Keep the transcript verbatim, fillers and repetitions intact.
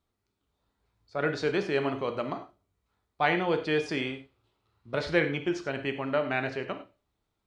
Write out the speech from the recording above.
Sorry to say this, ఏమనుకోవద్దమ్మా. పైన వచ్చేసి brush దగ్గర నిపిల్స్ కనిపించకుండా మేనేజ్ చేయటం